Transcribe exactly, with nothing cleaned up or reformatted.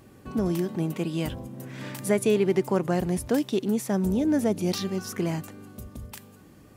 на уютный интерьер. Затейливый декор барной стойки, несомненно, задерживает взгляд.